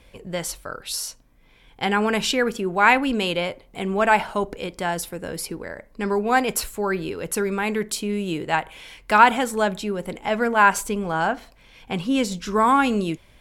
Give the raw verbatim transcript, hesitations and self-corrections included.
this verse. And I want to share with you why we made it and what I hope it does for those who wear it. Number one, it's for you. It's a reminder to you that God has loved you with an everlasting love, and he is drawing you.